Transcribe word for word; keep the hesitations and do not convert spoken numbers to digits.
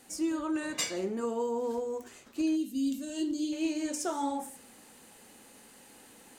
sur le créneau, qui vit venir son